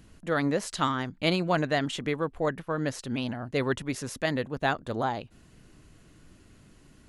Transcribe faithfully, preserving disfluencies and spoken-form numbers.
During this time, any one of them should be reported for a misdemeanor. They were to be suspended without delay.